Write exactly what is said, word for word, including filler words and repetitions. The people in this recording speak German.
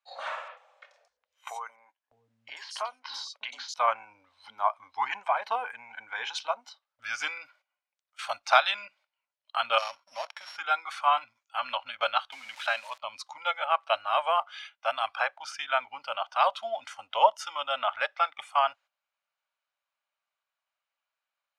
Von Estland ging es dann na, wohin weiter? In, in welches Land? Wir sind von Tallinn an der Nordküste lang gefahren, haben noch eine Übernachtung in einem kleinen Ort namens Kunda gehabt, dann Narva, dann am Peipussee lang runter nach Tartu und von dort sind wir dann nach Lettland gefahren.